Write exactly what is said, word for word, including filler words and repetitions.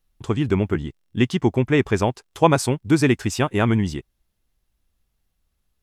Centre-ville de Montpellier. L'équipe au complet est présente, trois maçons, deux électriciens et un menuisier.